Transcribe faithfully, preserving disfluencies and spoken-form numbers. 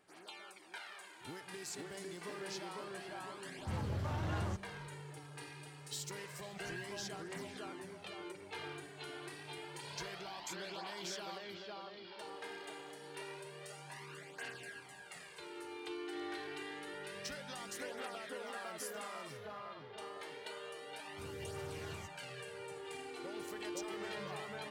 With this Benny version, straight from creation, dreadlocks revelation. Dreadlocks revelation. Don't forget to remember,